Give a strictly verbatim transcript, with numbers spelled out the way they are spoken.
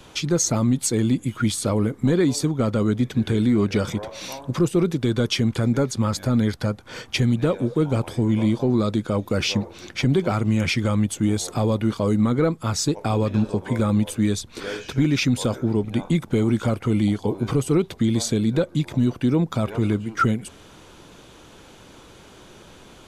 და სამი წელი იქ ვისწავლე. მერე ისევ გადავედით მთელი ოჯახით. უпростоროდ დედაჩემთან და ძმასთან ერთად. ჩემი და უკვე გათხოვილი იყო ვლადიკავკაზში. შემდეგ არმიაში გამიწვიეს. ავად ვიყავი, მაგრამ ასე ავადმყოფი გამიწვიეს. თბილისში მსახურობდი. იქ ბევრი ქართველი იყო. უпростоროდ თბილისელი და იქ მივხვდი რომ ქართველები ჩვენ